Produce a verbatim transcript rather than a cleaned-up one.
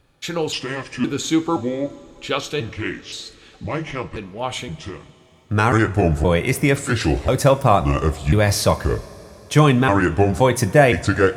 staff to the Super Bowl just in case. My camp in Washington. Marriott Bonvoy is the official hotel partner of U S Soccer. Join Marriott Bonvoy today to get